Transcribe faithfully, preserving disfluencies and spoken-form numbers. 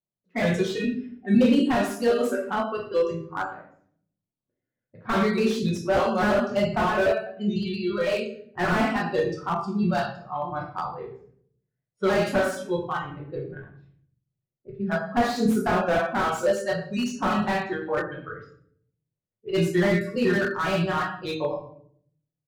transition and maybe have skills that help with building projects. The congregation is well loved and thought of in the U U A, and I have been talking you up to all my colleagues. So I trust you will find a good match. If you have questions about that process, then please contact your board members. It is very clear I am not able